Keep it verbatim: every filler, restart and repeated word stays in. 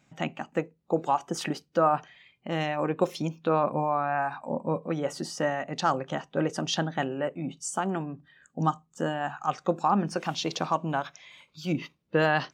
Jeg tenker at det går bra til slutt, og, og det går fint, og, og, og, og Jesus er kjærlighet, og litt sånn generelle utsagn om, om at alt går bra, men så kanskje ikke har den der djupe